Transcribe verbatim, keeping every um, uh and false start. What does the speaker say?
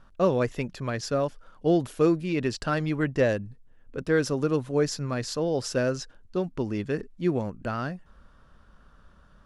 Oh, I think to myself, old fogey, it is time you were dead. But there is a little voice in my soul says, don't believe it, you won't die.